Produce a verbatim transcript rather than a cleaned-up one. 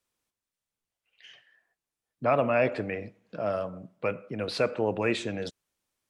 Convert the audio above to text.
Not a myectomy, um, but, you know, septal ablation is